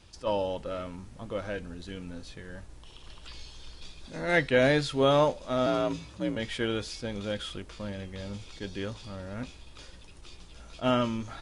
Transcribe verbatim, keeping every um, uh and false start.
installed. Um, I'll go ahead and resume this here. Alright guys, well, um, let me make sure this thing is actually playing again. Good deal. Alright. Um,